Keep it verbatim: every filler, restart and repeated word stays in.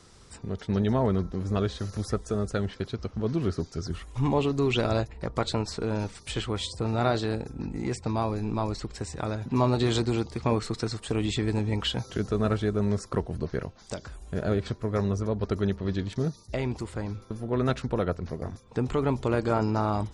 Znaczy, no nie mały, no znaleźć się w dwusetce na całym świecie to chyba duży sukces już. Może duży, ale jak patrząc w przyszłość, to na razie jest to mały, mały sukces, ale mam nadzieję, że dużo tych małych sukcesów przerodzi się w jeden większy. Czyli to na razie jeden z kroków dopiero. Tak. A jak się program nazywa, bo tego nie powiedzieliśmy? Aim to Fame. W ogóle na czym polega ten program? Ten program polega na